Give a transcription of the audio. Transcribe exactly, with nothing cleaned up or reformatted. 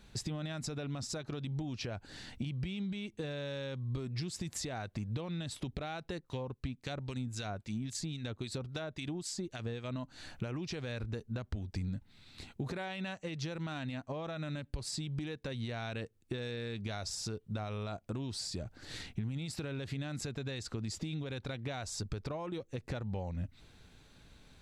testimonianza del massacro di Bucha, i bimbi eh, giustiziati, donne stuprate, corpi carbonizzati, il sindaco, i soldati russi avevano la luce verde da Putin. Ucraina e Germania, ora non è possibile tagliare eh, gas dalla Russia. Il ministro delle finanze tedesco, distinguere tra gas, petrolio e carbone.